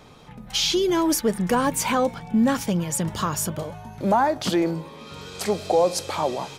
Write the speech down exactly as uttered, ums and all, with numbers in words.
She knows with God's help, nothing is impossible. My dream, through God's power,